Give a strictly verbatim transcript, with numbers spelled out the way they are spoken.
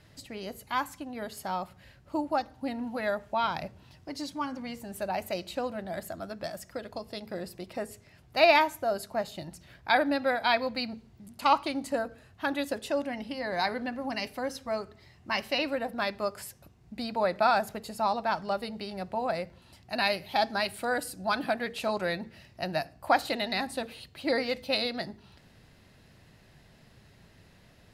It's asking yourself who, what, when, where, why, which is one of the reasons that I say children are some of the best critical thinkers, because they ask those questions. I remember I will be talking to hundreds of children here. I remember when I first wrote my favorite of my books, B-Boy Buzz, which is all about loving being a boy. And I had my first one hundred children, and the question and answer period came, and